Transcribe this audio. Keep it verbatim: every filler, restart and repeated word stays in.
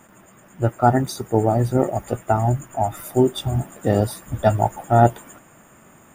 The current supervisor of the Town of Fulton is Democrat